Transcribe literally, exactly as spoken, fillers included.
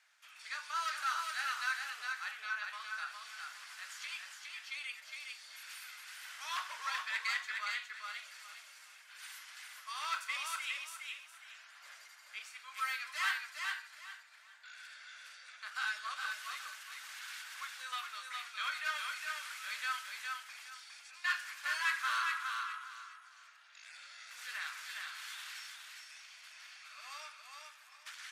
got Molotov. That is not going to knock. I do not have Molotov. That's cheating. Cheating. Cheating. Cheating. Oh, right back at you, buddy. buddy. Oh, tasty. Tasty. Tasty boomerang of death. Of death. I love those things. Quickly loving those things. No, you don't. No, you don't. No, you don't. No, you don't. Nakalaka. Sit down. Sit down.